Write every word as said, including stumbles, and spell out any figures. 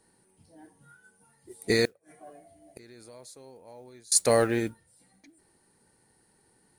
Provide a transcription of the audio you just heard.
It it is also always started